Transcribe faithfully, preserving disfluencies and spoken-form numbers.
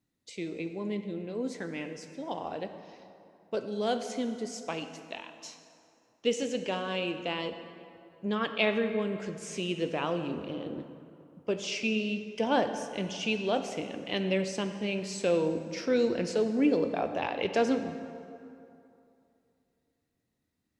to a woman who knows her man is flawed, but loves him despite that. This is a guy that not everyone could see the value in, but she does, and she loves him. And there's something so true and so real about that. It doesn't